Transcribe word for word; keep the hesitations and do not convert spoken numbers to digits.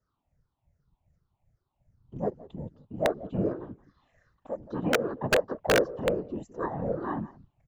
Доктрина — это такое строительство.